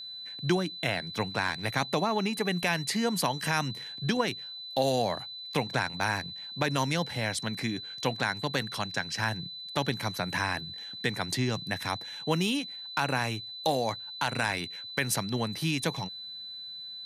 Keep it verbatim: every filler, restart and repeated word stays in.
ด้วย and ตรงกลางนะครับแต่ว่าวันนี้จะเป็นการเชื่อมสองคำด้วย or ตรงกลางบ้าง binomial pairs มันคือตรงกลางต้องเป็น conjunction ต้องเป็นคำสันธานเป็นคำเชื่อมนะครับวันนี้อะไร or อะไรเป็นสำนวนที่เจ้าของ